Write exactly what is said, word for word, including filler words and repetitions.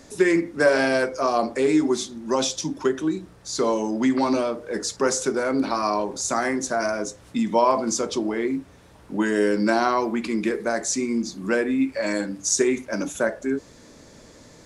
I think that um, A was rushed too quickly. So we want to express to them how science has evolved in such a way where now we can get vaccines ready and safe and effective.